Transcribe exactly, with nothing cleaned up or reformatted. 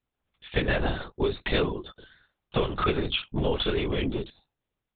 Fenella was killed, Don Quidditch mortally wounded.